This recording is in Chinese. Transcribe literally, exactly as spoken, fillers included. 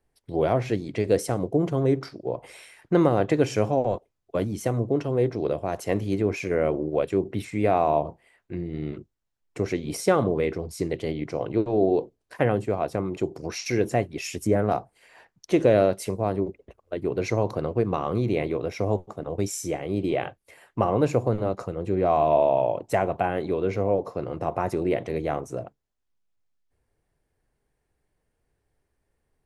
主要是以这个项目工程为主。那么这个时候，我以项目工程为主的话，前提就是我就必须要，嗯，就是以项目为中心的这一种，又看上去好像就不是在以时间了。这个情况就有的时候可能会忙一点，有的时候可能会闲一点。忙的时候呢，可能就要加个班，有的时候可能到八九点这个样子。